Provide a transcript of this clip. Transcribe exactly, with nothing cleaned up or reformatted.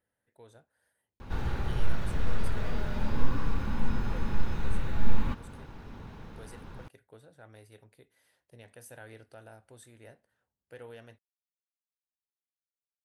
cosa. Puede ser cualquier cosa, o sea, me dijeron que tenía que estar abierto a la posibilidad, pero obviamente